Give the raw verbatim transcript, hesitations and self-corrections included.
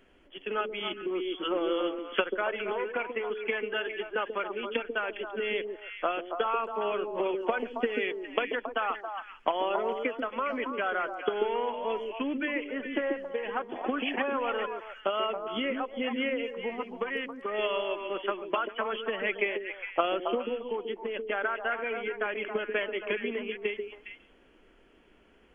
जितना भी सरकारी नौकर थे उसके अंदर जितना फर्नीचर था, जितने स्टाफ और फंड्स थे, बजट था और उसके तमाम इख्तियारात, तो सूबे इससे बेहद खुश है और ये अपने लिए एक बहुत बड़ी बात समझते हैं कि सूबों को जितने इख्तियारात आ गए ये तारीख में पहले कभी नहीं थे।